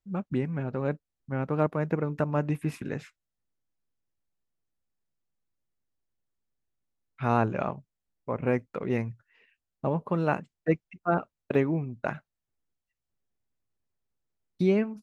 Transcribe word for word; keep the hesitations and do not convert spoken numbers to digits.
Más bien, me va a tocar, me va a tocar ponerte preguntas más difíciles. Ah, dale, vamos. Correcto, bien. Vamos con la séptima pregunta. ¿Quién